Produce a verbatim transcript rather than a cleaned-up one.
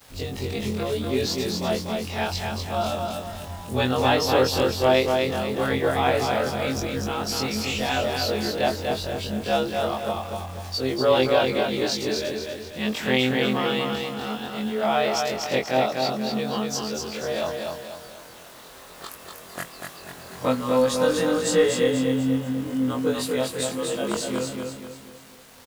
Didn't really use to like my cast uh, when the light source is right, you know, where your eyes are, mainly you're not seeing shadows, so your depth perception does drop off. So you really got to get used to it and train your mind uh, and your eyes to pick up some of the nuances of the trail. Cuando estás en el no puedes ver el servicio.